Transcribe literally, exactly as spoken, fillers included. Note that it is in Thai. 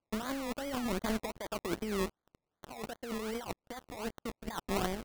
บ้านนี้ก็ยังเห็นทำปกติดีใครจะไปรู้หรอกแค่โพสต์คลิปดับไว้